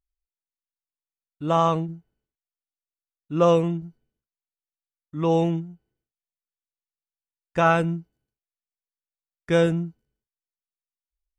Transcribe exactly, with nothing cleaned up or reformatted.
啷楞隆干跟